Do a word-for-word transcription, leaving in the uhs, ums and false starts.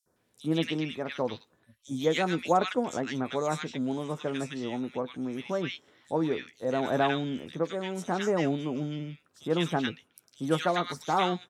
Tiene que limpiar todo. Y llega a mi cuarto, like, me acuerdo hace como unos dos, tres meses llegó a mi cuarto y me dijo: "Hey", obvio, era era un, creo que era un Sunday o un un sí, era un Sunday. Y yo estaba acostado